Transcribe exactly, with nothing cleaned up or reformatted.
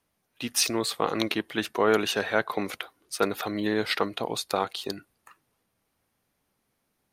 Licinus war angeblich bäuerlicher Herkunft, seine Familie stammte aus Dakien.